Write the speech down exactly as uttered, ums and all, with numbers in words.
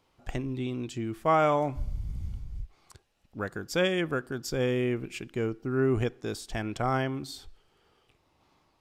Pending to file. Record save, record save. It should go through, hit this ten times.